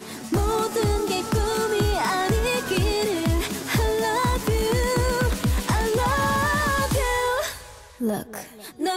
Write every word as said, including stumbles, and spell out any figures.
모든 게 꿈이 아니기를. I love you, I love you. Look.